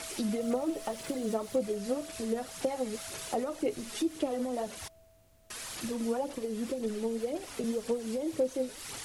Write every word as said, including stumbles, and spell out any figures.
Ils demandent à ce que les impôts des autres leur servent, alors qu'ils quittent carrément la France. Donc voilà pour les Gitanes mondiales, et ils reviennent quand c'est